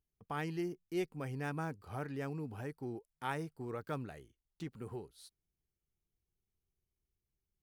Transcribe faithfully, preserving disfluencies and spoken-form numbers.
तपाईँले एक महिनामा घर ल्याउनुभएको आयको रकमलाई टिप्नुहोस्।